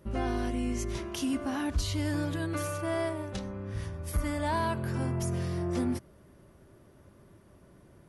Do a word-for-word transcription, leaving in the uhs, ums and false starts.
Bodies keep our children fed, fill our cups, then